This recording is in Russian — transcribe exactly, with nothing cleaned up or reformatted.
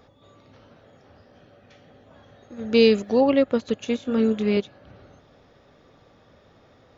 вбей в гугле постучись в мою дверь